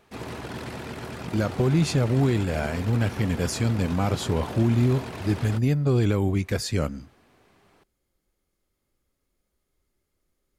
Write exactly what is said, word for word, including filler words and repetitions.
La polilla vuela en una generación de marzo a julio dependiendo de la ubicación.